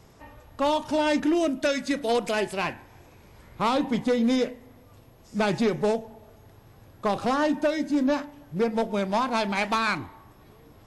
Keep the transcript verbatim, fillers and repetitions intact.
ก็คลายกล้วนเตยเจียบโอนไตรสายหายปีเจนี่ได้เจียบบุกก็คลายเตยเจียเนี่ยเมียนบกเมียนมอสไทยหมายบ้าน